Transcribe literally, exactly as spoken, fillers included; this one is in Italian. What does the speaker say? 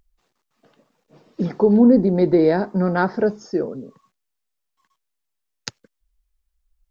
Il comune di Medea non ha frazioni.